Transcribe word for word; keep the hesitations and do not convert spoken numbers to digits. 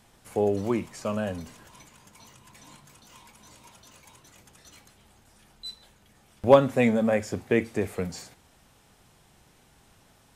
for weeks on end. One thing that makes a big difference